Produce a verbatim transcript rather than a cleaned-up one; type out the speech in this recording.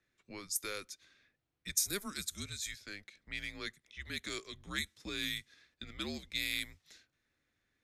was that it's never as good as you think, meaning like you make a, a great play in the middle of a game,